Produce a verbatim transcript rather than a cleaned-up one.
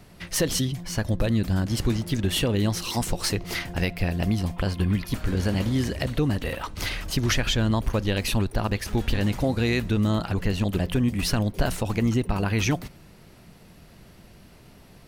Celle-ci s'accompagne d'un dispositif de surveillance renforcé avec la mise en place de multiples analyses hebdomadaires. Si vous cherchez un emploi direction le Tarbes Expo Pyrénées Congrès, demain à l'occasion de la tenue du salon T A F organisé par la région,